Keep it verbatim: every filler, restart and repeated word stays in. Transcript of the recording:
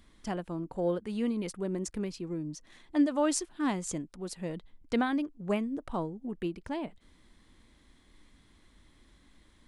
telephone call at the Unionist Women's Committee rooms, and the voice of Hyacinth was heard demanding when the poll would be declared.